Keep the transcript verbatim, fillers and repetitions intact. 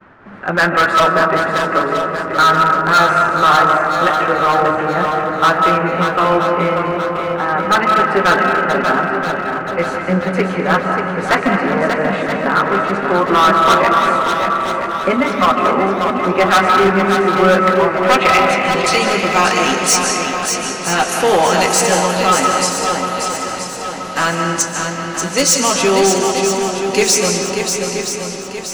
A member of Salford Business School, and as my lecturer role here, I've been involved in uh, management development programme. It's in particular the second year version of that, which is called Live Projects. In this module, we get our students to work on a project in a team of about eight uh, for an external client. And, and this module gives them, gives them, gives them, gives them